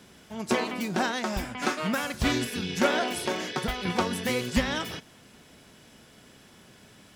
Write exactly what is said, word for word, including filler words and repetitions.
I'll take you higher. Might accuse of drugs.